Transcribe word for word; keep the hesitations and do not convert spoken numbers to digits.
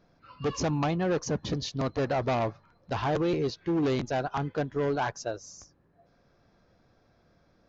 With some minor exceptions noted above, the highway is two lanes and uncontrolled access.